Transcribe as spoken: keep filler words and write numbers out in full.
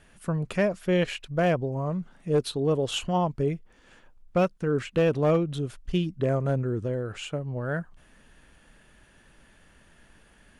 From Catfish to Babylon, it's a little swampy, but there's dead loads of peat down under there somewhere.